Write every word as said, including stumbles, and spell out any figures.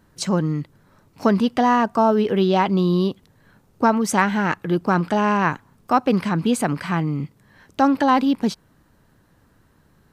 ชนคนที่กล้าก็วิริยะนี้ความอุตสาหะหรือความกล้าก็เป็นคำที่สำคัญต้องกล้าที่